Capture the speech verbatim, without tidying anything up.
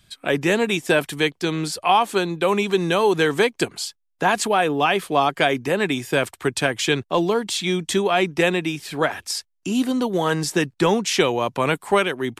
Identity theft victims often don't even know they're victims. That's why LifeLock Identity Theft Protection alerts you to identity threats, even the ones that don't show up on a credit report.